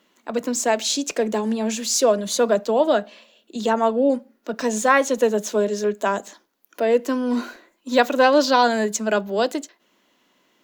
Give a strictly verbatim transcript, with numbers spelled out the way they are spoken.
об этом сообщить, когда у меня уже все, ну все готово, и я могу показать вот этот свой результат. Поэтому я продолжала над этим работать.